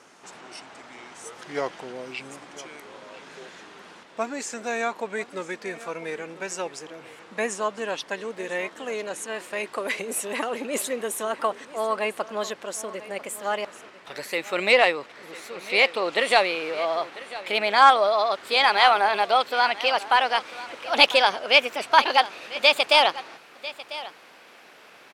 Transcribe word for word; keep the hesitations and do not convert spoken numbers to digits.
Jako važno. Pa mislim da je jako bitno biti informiran, bez obzira. Bez obzira šta ljudi rekli i na sve fejkove i sve, ali mislim da svako ovoga ipak može prosuditi neke stvari. Da se informiraju u svijetu, u državi, o kriminalu, o cijenama. Evo, na, na Dolcu vama kila šparoga, ne kila, vrezica šparoga, deset eura.